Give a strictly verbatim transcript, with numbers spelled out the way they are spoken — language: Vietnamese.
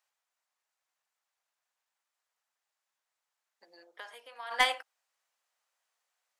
Ừm, tôi thấy cái món đấy